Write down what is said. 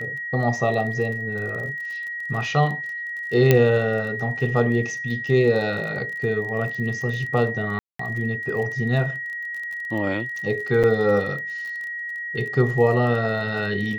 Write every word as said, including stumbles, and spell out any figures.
comment ça, la mzen, euh, machin. Et euh, donc, elle va lui expliquer euh, que voilà, qu'il ne s'agit pas d'un, d'une épée ordinaire Ouais. et que, et que voilà, euh, il